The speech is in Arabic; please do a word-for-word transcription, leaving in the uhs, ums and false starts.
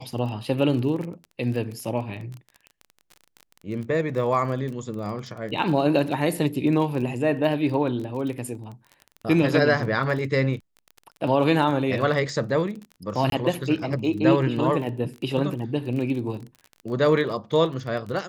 بصراحه شايف بالون دور امبابي الصراحه يعني. امبابي ده هو عمل ايه الموسم ده؟ ما عملش يا حاجه. عم هو إنت- احنا لسه متفقين ان هو في الحذاء الذهبي هو اللي هو اللي كسبها. آه، فين حذاء الراجل ذهبي ده؟ عمل ايه تاني؟ طب هو رافينها عمل ايه يعني ولا يعني؟ هيكسب دوري؟ هو برشلونه خلاص الهداف كسب، ايه يعني اخد ايه ايه دوري ايه شغلانه النهارده الهداف؟ ايه شغلانه ود- الهداف غير انه يجيب جوان؟ ودوري الابطال مش هياخده. لا